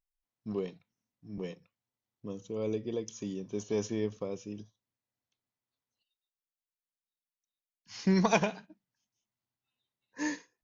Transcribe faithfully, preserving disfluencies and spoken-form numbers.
Bueno, bueno. Más te vale que la siguiente esté así de fácil.